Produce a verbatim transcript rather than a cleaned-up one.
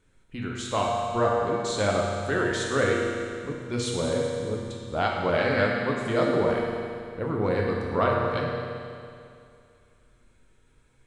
Peter stopped abruptly, sat up very straight, looked this way, looked that way, and looked the other way. Every way but the right way.